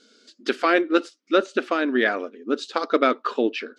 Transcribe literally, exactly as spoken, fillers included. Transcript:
define let's let's define reality. Let's talk about culture.